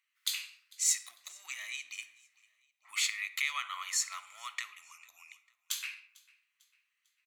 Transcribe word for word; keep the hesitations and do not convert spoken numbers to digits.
Sikukuu ya Idi husherekewa na Waislamu wote ulimwenguni.